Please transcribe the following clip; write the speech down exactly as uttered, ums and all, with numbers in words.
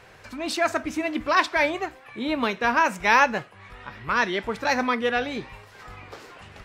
Tu não encheu essa piscina de plástico ainda? Ih, mãe, tá rasgada. Ah, Maria, pois traz a mangueira ali.